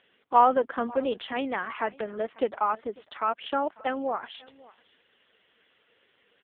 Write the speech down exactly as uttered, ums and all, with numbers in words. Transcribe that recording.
All the company china had been lifted off its top shelf and washed.